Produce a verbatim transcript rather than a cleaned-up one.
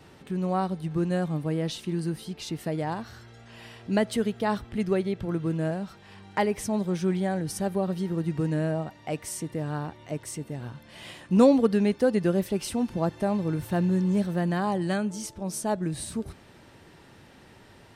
Le noir du bonheur, un voyage philosophique chez Fayard. Mathieu Ricard, plaidoyer pour le bonheur. Alexandre Jolien, le savoir-vivre du bonheur, et cetera, et cetera. Nombre de méthodes et de réflexions pour atteindre le fameux nirvana, l'indispensable source